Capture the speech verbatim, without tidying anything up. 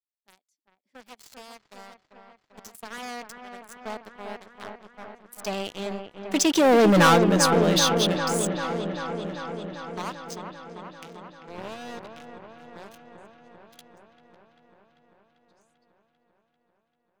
who have shared the desire to stay in particularly monogamous relationships.